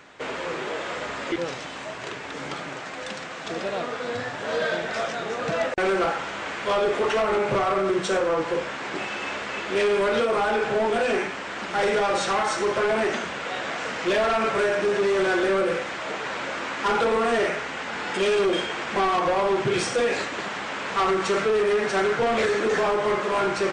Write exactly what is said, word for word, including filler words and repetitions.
వాళ్ళు కొట్లాడడం ప్రారంభించారు. వాళ్ళతో నేను వడిలో రాలిపోగానే ఐదు ఆరు షాట్స్ కొట్టగానే లేవడానికి ప్రయత్నం చేయాలి, లేవలే. అంతలోనే నేను మా బాబు పిలిస్తే ఆమె చెప్పేది నేను చనిపోలేదు, ఎందుకు బాధపడుతున్నా అని చెప్పి